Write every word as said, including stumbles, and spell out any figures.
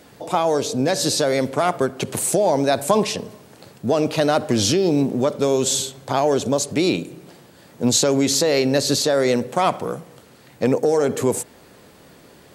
powers necessary and proper to perform that function. One cannot presume what those powers must be. And so we say necessary and proper in order to